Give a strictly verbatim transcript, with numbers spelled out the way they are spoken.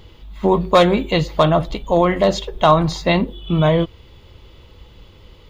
Woodbury is one of the oldest towns in Maryland.